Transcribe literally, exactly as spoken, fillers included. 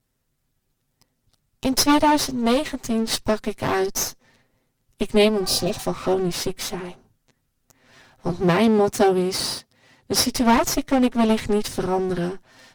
In tweeduizend negentien sprak ik uit: ik neem ontslag van chronisch ziek zijn. Want mijn motto is: de situatie kan ik wellicht niet veranderen,